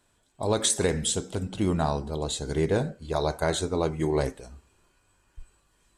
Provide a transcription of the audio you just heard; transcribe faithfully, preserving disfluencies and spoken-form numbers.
A l'extrem septentrional de la Sagrera hi ha la casa de la Violeta.